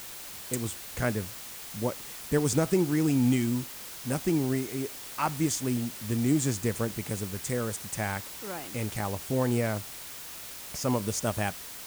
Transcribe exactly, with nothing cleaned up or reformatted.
it was kind of what, there was nothing really new, nothing re, obviously the news is different because of the terrorist attack right. in California. Some of the stuff happened.